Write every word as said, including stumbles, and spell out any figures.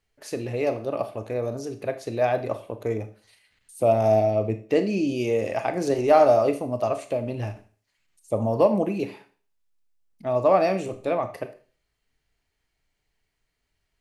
التراكس اللي هي الغير اخلاقيه، بنزل التراكس اللي هي عادي اخلاقيه. فبالتالي حاجه زي دي على ايفون ما تعرفش تعملها، فالموضوع مريح. انا طبعا يعني مش بتكلم على الكارت.